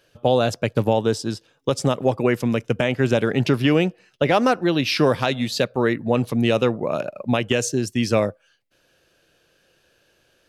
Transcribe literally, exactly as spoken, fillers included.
all aspect of all this is let's not walk away from like the bankers that are interviewing. Like, I'm not really sure how you separate one from the other. Uh, my guess is these are